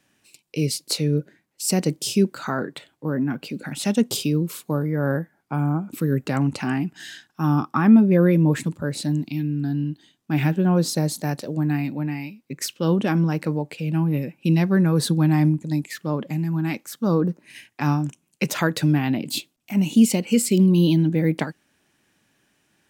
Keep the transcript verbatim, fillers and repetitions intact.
is to set a cue card, or not cue card, set a cue for your uh, for your downtime. Uh, I'm a very emotional person, and, and my husband always says that when I when I explode, I'm like a volcano. He never knows when I'm gonna explode, and then when I explode, um, it's hard to manage. And he said he's seen me in a very dark